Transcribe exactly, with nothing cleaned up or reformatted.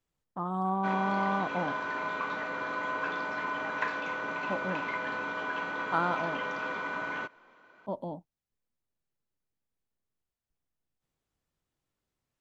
아, 어, 어, 어, 아, 어, 어, 어.